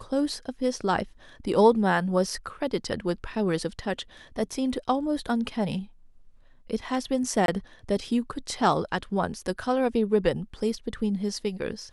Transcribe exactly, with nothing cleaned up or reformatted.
close of his life, the old man was credited with powers of touch that seemed almost uncanny. It has been said that he could tell at once the color of a ribbon placed between his fingers.